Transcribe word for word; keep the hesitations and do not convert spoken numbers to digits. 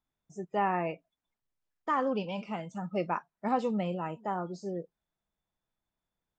是在大陆里面开演唱会吧，然后他就没来到，就是